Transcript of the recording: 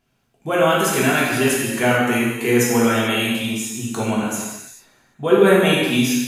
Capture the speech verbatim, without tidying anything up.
Bueno, antes que nada quisiera explicarte qué es Vuelo M X y cómo nace. Vuelo M X